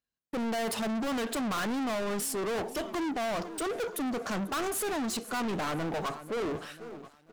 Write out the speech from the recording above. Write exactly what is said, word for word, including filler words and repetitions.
근데 전분을 좀 많이 넣을수록 조금 더 쫀득쫀득한 빵스러운 식감이 나는 것 같고